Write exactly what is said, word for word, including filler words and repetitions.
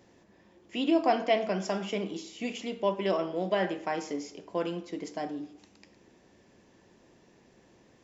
video content consumption is hugely popular on mobile devices according to the study